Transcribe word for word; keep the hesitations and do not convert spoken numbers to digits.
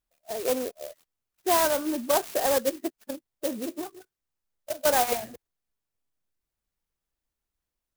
يعني فعلا ما بنكبرش ابدا. اكبر عيال.